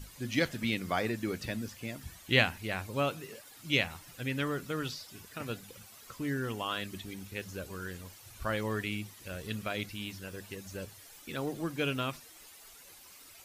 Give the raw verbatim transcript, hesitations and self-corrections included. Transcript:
Did you have to be invited to attend this camp? Yeah, yeah. Well, yeah. I mean, there were there was kind of a clear line between kids that were, you know, priority uh, invitees and other kids that, you know, were, were good enough